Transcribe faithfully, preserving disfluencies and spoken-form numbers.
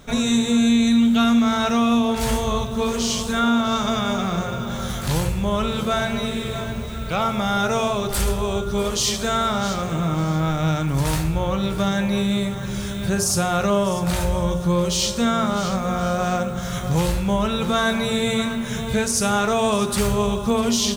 این قمر رو کشتن، ام البنین قمر رو تو کشتن، ام البنین پسر رو کشتن، ام البنین پسر رو تو کشتن.